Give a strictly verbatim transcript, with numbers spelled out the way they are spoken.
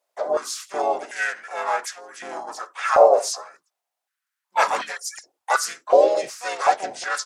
It was filled in, and I told you it was a power site. I mean, that's, that's the only thing I can just